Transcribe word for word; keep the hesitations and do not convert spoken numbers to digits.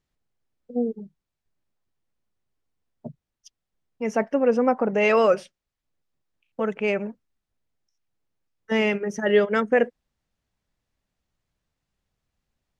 Mm. Exacto, por eso me acordé de vos, porque eh, me salió una oferta.